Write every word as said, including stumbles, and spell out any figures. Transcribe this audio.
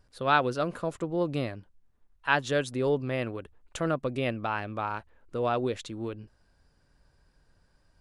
so I was uncomfortable again. I judged the old man would turn up again by and by, though I wished he wouldn't.